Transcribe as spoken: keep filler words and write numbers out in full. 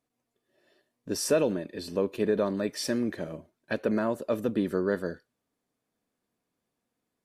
The settlement is located on Lake Simcoe, at the mouth of the Beaver River.